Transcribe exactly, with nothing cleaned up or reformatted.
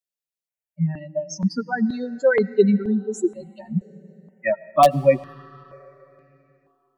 And uh, so I'm so glad you enjoyed getting to revisit it again. Yeah, by the way,